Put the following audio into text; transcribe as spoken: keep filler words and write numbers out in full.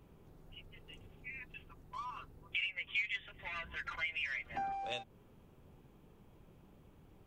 Getting the hugest applause they're claiming right now. And